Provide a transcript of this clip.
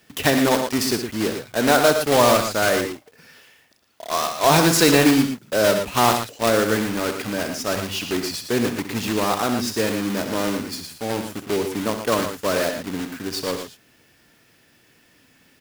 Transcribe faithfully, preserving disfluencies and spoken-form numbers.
cannot disappear. And that, that's why I say I haven't seen any uh, Parks player of any note come out and say he should be suspended, because you are understanding in that moment this is finals football. If you're not going flat out, you're going to be criticised.